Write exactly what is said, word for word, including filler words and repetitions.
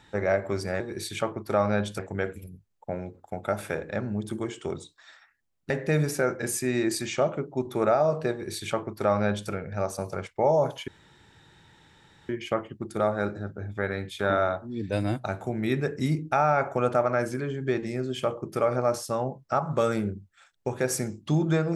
pegar e cozinhar. Esse choque cultural, né, de comer com, com, com café. É muito gostoso. E aí teve esse, esse, esse choque cultural, teve esse choque cultural, né, de tra- relação ao transporte, choque cultural re- re- referente à, Comida, né? à comida e, ah, quando eu estava nas Ilhas Ribeirinhas, o choque cultural em relação a banho. Porque, assim, tudo é no